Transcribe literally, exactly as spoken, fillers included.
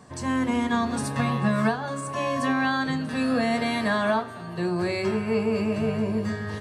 Turning on the sprinkler, us kids are running through it in our underwear.